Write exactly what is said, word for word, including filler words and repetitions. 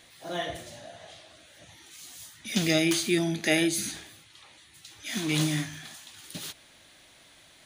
Yan guys, yung tiles. Yan ganyan.